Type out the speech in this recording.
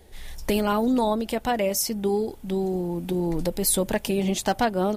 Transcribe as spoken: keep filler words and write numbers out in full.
tem lá o nome que aparece do, do, do, da pessoa para quem a gente está pagando.